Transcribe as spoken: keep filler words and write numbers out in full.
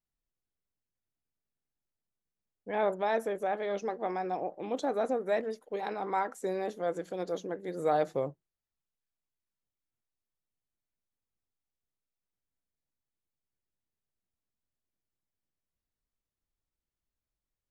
Ja, das weiß ich. Seifiger Geschmack, weil meine O- Mutter sagt tatsächlich, Koriander mag sie nicht, weil sie findet, das schmeckt wie Seife.